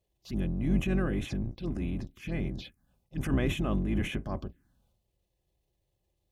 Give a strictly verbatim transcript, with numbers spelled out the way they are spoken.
a new generation to lead change. Information on leadership opportunities.